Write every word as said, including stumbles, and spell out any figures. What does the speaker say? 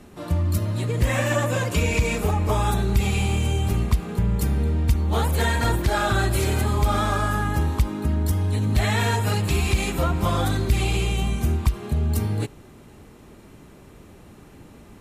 You never give up on me. What kind of God you are? You never give up on me.